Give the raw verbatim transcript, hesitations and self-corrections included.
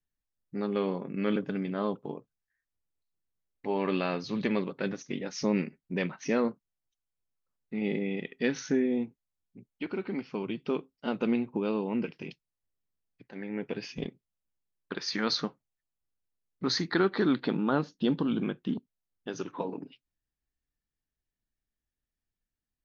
No lo, no lo he terminado por, por las últimas batallas que ya son demasiado. Eh, ese, yo creo que mi favorito, ah, también he jugado Undertale, que también me parece precioso. Pero sí, creo que el que más tiempo le metí es el Hollow Knight.